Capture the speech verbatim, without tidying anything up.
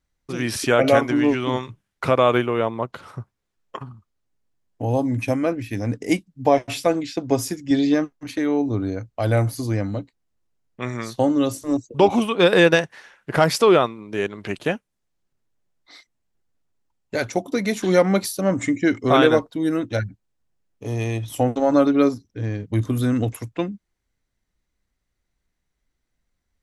Bir hissiyat, kendi Alakalı olsun. vücudunun kararıyla uyanmak. Valla mükemmel bir şey. Hani ilk başlangıçta basit gireceğim bir şey o olur ya. Alarmsız uyanmak. Hı hı. Sonrası nasıl olur? Dokuz, e, yani kaçta uyandın diyelim peki? Ya çok da geç uyanmak istemem. Çünkü öğle Aynen. vakti uyunun yani e, son zamanlarda biraz e, uyku düzenimi oturttum.